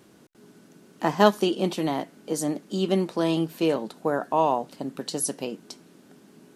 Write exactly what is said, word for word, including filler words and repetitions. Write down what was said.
A healthy Internet is an even playing field where all can participate.